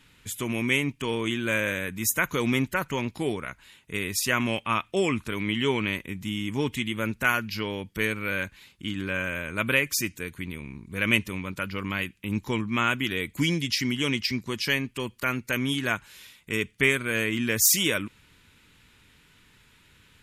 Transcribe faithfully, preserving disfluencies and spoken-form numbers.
questo momento il distacco è aumentato ancora, eh, siamo a oltre un milione di voti di vantaggio per il, la Brexit, quindi un, veramente un vantaggio ormai incolmabile, quindici milioni cinquecentottantamila eh, per il sì